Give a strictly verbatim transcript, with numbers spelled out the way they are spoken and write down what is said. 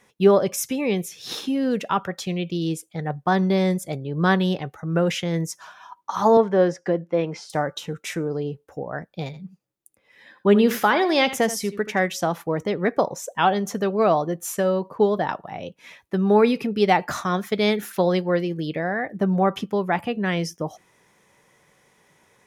you'll experience huge opportunities and abundance and new money and promotions. All of those good things start to truly pour in. When you finally access supercharged self-worth, it ripples out into the world. It's so cool that way. The more you can be that confident, fully worthy leader, the more people recognize the